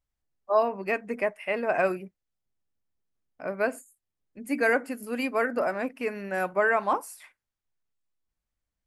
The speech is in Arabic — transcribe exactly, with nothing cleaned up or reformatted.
اه بجد كانت حلوة قوي. بس انتي جربتي تزوري برضو اماكن برا مصر؟